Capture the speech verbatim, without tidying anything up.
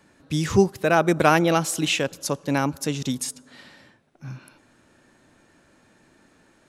Pýchu, která by bránila slyšet, co ty nám chceš říct.